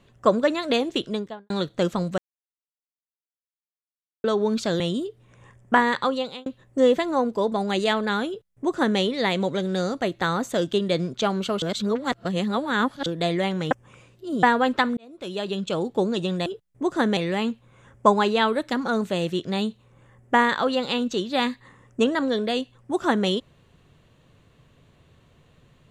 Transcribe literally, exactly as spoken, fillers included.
cũng có nhắc đến việc nâng cao năng lực tự phòng vệ lô quân sự Mỹ. Bà Âu Giang An, người phát ngôn của Bộ Ngoại giao nói, Quốc hội Mỹ lại một lần nữa bày tỏ sự kiên định trong sâu sửa ngũ hoạch và hệ ngấu áo từ Đài Loan Mỹ. Bà quan tâm đến tự do dân chủ của người dân đấy. Quốc hội Đài Loan, Bộ Ngoại giao rất cảm ơn về việc này. Bà Âu Giang An chỉ ra, những năm gần đây, Quốc hội Mỹ